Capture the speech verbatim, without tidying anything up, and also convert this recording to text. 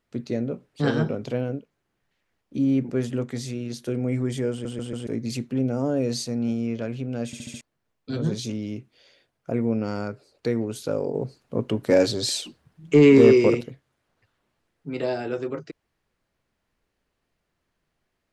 piteando, Ajá. segundo entrenando. Y pues lo que sí estoy muy juicioso, estoy disciplinado es en ir al gimnasio. No sé Ujú. si alguna te gusta o, o tú qué haces de Eh, deporte. Mira, los deportes